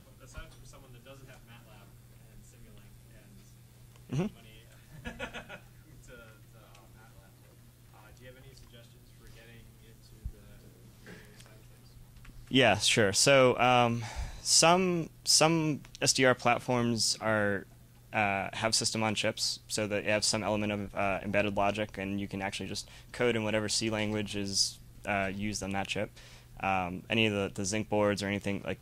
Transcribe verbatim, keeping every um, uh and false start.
aside from someone that doesn't have MATLAB and Simulink and mm-hmm. money to, to uh, MATLAB, uh, do you have any suggestions for getting into the side of things? Yeah, sure. So um, some some S D R platforms are uh, have system on chips, so that you have some element of uh, embedded logic, and you can actually just code in whatever C language is uh, used on that chip. Um, any of the, the Zynq boards or anything like